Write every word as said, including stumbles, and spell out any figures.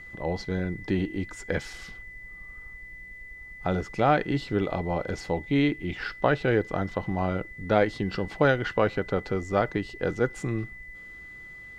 Auswählen D X F. Alles klar, ich will aber S V G. Ich speichere jetzt einfach mal. Da ich ihn schon vorher gespeichert hatte, sage ich ersetzen.